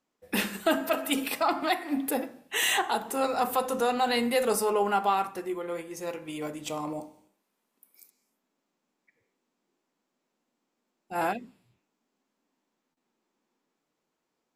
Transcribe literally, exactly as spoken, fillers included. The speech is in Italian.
Praticamente ha, tor- ha fatto tornare indietro solo una parte di quello che gli serviva, diciamo. Eh?